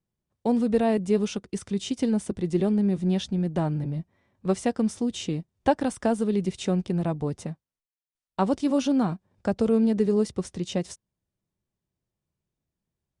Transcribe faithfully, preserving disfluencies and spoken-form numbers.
Он выбирает девушек исключительно с определенными внешними данными, во всяком случае, так рассказывали девчонки на работе. А вот его жена, которую мне довелось повстречать в